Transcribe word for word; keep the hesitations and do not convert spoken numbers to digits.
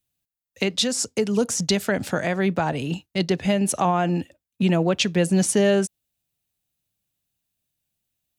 it just, it looks different for everybody. It depends on, you know, what your business is.